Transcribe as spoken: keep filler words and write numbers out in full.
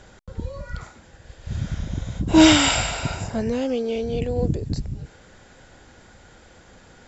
она меня не любит